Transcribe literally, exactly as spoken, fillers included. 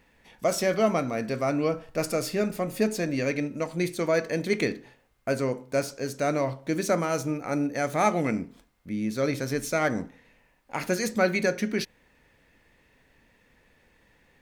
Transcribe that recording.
Was Herr Wörmann meinte, war nur, dass das Hirn von vierzehnjährigen noch nicht so weit entwickelt. Also, dass es da noch gewissermaßen an Erfahrungen, wie soll ich das jetzt sagen? Ach, das ist mal wieder typisch